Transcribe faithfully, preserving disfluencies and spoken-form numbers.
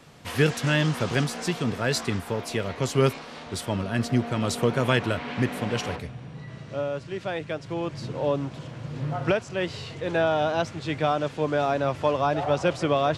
Wirtheim verbremst sich und reißt den Ford Sierra Cosworth des Formel eins Newcomers Volker Weidler mit von der Strecke. Äh, es lief eigentlich ganz gut und plötzlich in der ersten Schikane fuhr mir einer voll rein. Ich war selbst überrascht.